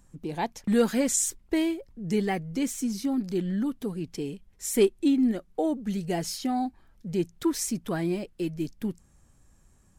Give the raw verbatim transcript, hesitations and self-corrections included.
pirate, le respect de la décision de l'autorité, c'est une obligation de tout citoyen et de toute